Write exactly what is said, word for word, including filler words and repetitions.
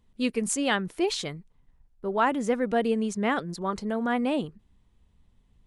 You can see I'm fishing, but why does everybody in these mountains want to know my name?